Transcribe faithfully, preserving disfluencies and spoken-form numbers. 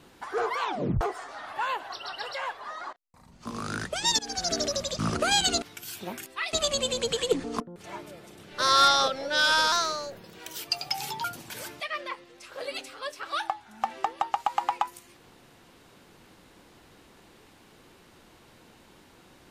Oh no! 나간다. 작을리기 작아 작아?